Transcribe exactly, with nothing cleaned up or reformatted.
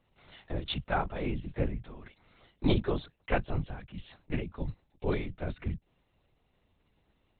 eh, città, paesi, territori. Nikos Kazantzakis, greco, poeta, scrittore.